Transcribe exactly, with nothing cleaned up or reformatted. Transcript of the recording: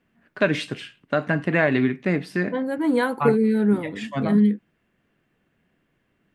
Karıştır. Zaten tereyağıyla birlikte hepsi Ben zaten yağ artık koyuyorum. yapışmadan. Yani